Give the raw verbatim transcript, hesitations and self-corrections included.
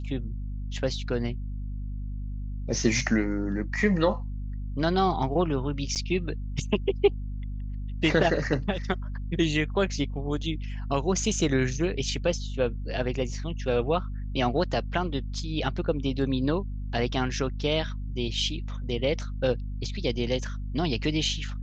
cube. Je sais pas si tu connais. C'est juste le, le cube, non? Non, non, en gros, le Rubik's Cube, c'est ça. Attends, je crois que j'ai confondu. En gros, c'est c'est le jeu, et je sais pas si tu vas, avec la description, tu vas voir, mais en gros, tu as plein de petits, un peu comme des dominos, avec un joker, des chiffres, des lettres. Euh, est-ce qu'il y a des lettres? Non, il y a que des chiffres.